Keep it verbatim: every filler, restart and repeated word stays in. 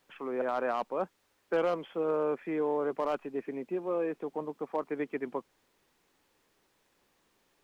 are apă. Sperăm să fie o reparație definitivă. Este o conductă foarte veche, din păcate.